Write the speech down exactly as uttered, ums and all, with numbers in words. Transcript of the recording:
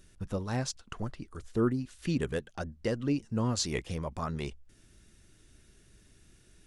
With the last twenty or thirty feet of it, a deadly nausea came upon me.